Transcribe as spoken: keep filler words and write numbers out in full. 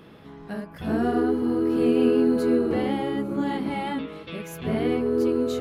A couple came to Bethlehem expecting